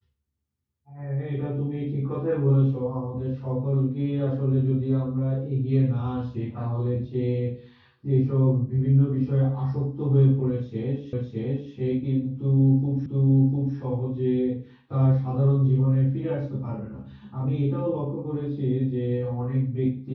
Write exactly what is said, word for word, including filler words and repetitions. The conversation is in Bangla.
হ্যাঁ, এটা তুমি ঠিক কথাই বলেছো। আমাদের সকলকে আসলে যদি আমরা এগিয়ে না আসি, তাহলে যে যেসব বিভিন্ন বিষয়ে আসক্ত হয়ে পড়েছে সে কিন্তু খুব খুব সহজে তার সাধারণ জীবনে ফিরে আসতে পারবে না। আমি এটাও লক্ষ্য করেছি যে অনেক ব্যক্তি